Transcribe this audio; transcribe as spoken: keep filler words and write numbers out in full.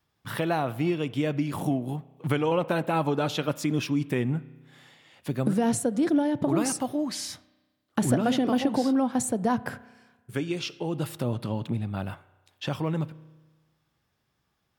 חיל האוויר הגיע באיחור, ולא נתן את העבודה שרצינו שהוא ייתן. וגם... והסדיר לא היה פרוס. הוא לא היה פרוס. הס... לא מה, ש... מה שקוראים לו הסדק. ויש עוד הפתעות רעות מלמעלה, שאנחנו לא נמפ...